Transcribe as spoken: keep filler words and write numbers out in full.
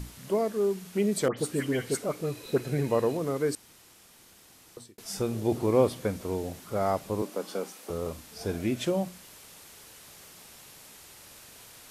Doar inițial să fie bine setată pentru limba română, în rest. Sunt bucuros pentru că a apărut acest serviciu.